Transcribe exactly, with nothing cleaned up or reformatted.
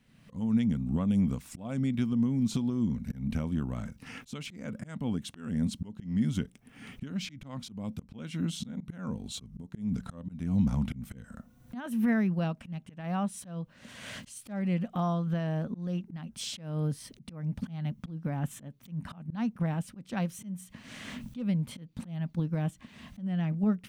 owning and running the Fly Me to the Moon Saloon in Telluride, so she had ample experience booking music. Here she talks about the pleasures and perils of booking the Carbondale Mountain Fair. I was very well connected. I also started all the late night shows during Planet Bluegrass, a thing called Nightgrass, which I've since given to Planet Bluegrass. And then I worked